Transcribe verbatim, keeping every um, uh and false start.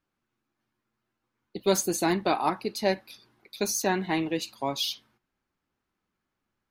It was designed by architect Christian Heinrich Grosch.